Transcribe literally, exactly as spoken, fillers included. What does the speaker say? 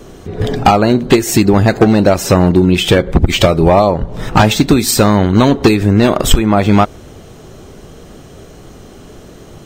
Além de ter sido uma recomendação do Ministério Público Estadual, a instituição não teve nem sua imagem